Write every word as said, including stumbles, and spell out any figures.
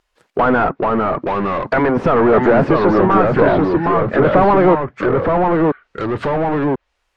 Why not? Why not? Why not? I mean, it's not a real I mean, draft. It's, it's just a mock draft. draft. And if I want to go, and if I want to go, and if I want to go.